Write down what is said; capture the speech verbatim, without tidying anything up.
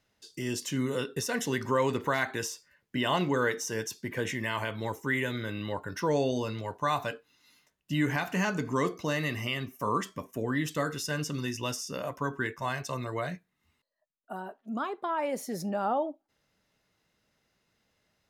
is to essentially grow the practice beyond where it sits because you now have more freedom and more control and more profit. Do you have to have the growth plan in hand first before you start to send some of these less uh, appropriate clients on their way? Uh, my bias is no.